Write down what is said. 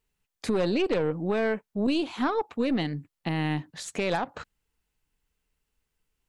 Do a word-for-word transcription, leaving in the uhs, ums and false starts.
to a leader where we help women uh, scale up